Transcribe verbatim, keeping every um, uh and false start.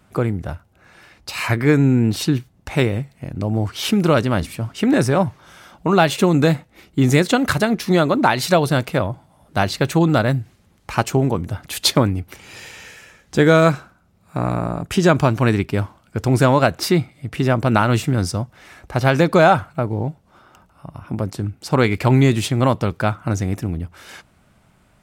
거리입니다. 작은 실패에 너무 힘들어하지 마십시오. 힘내세요. 오늘 날씨 좋은데 인생에서 전 가장 중요한 건 날씨라고 생각해요. 날씨가 좋은 날엔 다 좋은 겁니다. 주채원님. 제가 아, 피자 한 판 보내드릴게요. 동생하고 같이 피자 한 판 나누시면서 다 잘 될 거야 라고 한 번쯤 서로에게 격려해 주시는 건 어떨까 하는 생각이 드는군요.